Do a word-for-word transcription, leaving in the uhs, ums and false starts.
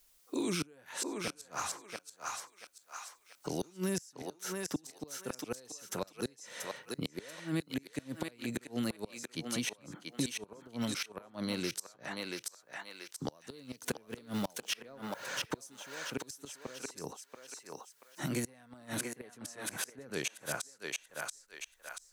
Уже, уже, уже, лунный свет, тускло отражаясь от воды, неверными бликами поигрывал на его аскетичном и изуродованном шрамами лице. Молодой некоторое время молчал, после чего отрывисто спросил: «Где мы встретимся в следующий раз?»